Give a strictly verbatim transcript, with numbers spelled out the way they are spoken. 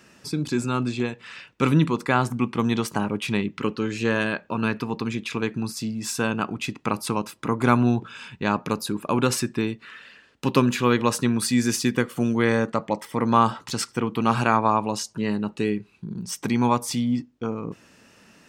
Musím přiznat, že první podcast byl pro mě dost náročný, protože ono je to o tom, že člověk musí se naučit pracovat v programu, já pracuji v Audacity, potom člověk vlastně musí zjistit, jak funguje ta platforma, přes kterou to nahrává vlastně na ty streamovací uh,